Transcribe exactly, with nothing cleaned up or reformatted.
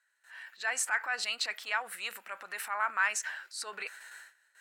já está com a gente aqui ao vivo para poder falar mais sobre